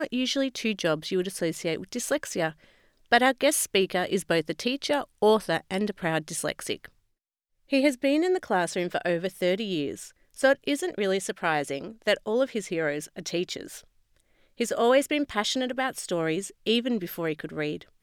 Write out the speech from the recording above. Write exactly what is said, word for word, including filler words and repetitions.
not usually two jobs you would associate with dyslexia, but our guest speaker is both a teacher, author and a proud dyslexic. He has been in the classroom for over thirty years, so it isn't really surprising that all of his heroes are teachers. He's always been passionate about stories, even before he could read.